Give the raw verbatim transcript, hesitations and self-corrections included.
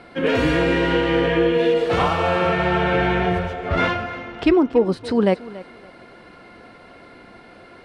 Kim und Boris Zulek